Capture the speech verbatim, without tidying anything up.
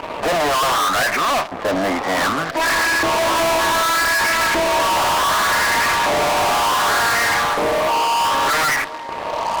Give me a moment, I'd love to meet him.